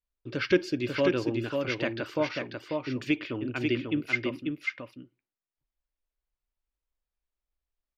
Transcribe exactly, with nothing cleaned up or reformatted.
Unterstütze die Forderung nach verstärkter Forschung, Entwicklung an den Impfstoffen.